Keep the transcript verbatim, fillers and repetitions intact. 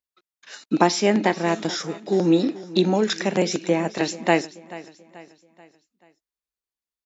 Va ser enterrat a Sukhumi i molts carrers i teatres de Ghazni van ser destruïts.